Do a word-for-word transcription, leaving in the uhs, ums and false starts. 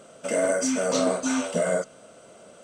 gas, gas, gas.